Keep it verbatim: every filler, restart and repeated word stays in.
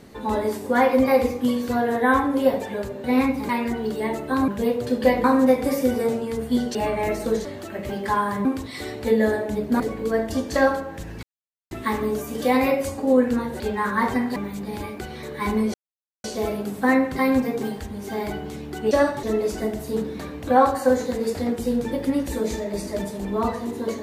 All is quiet and that is peace all around. We upload trends and finally we have found a way to get on that this is a new feature where social, but we can't. To learn with my to a teacher. I miss the at school, my friend heart and my dad. I miss sharing fun times that makes me sad. Social distancing, talk, social distancing, picnic, social distancing, walks and social